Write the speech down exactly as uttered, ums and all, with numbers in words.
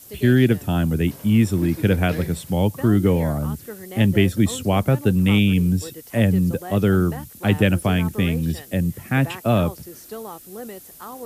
period of time where they easily could have had like a small crew go on and basically swap out the names and other identifying things and patch up